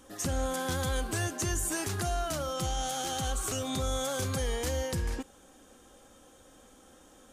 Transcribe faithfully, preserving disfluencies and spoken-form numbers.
चांद जिसको आसमान